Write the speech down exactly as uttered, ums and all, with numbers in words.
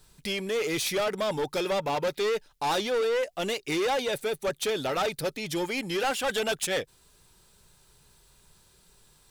ટીમને એશિયાડમાં મોકલવા બાબતે આઈ ઓ એ અને એ આઈ એફ એફ વચ્ચે લડાઈ થતી જોવી નિરાશાજનક છે.